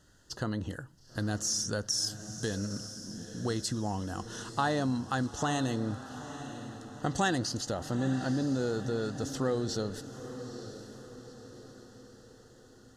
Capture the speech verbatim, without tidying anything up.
It's coming here, and that's that's been way too long now. I am I'm planning I'm planning some stuff. I'm in I'm in the the, the throes of